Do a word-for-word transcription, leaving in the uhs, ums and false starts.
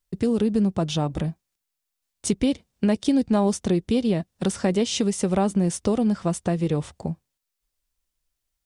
Пил рыбину под жабры. Теперь накинуть на острые перья расходящегося в разные стороны хвоста веревку.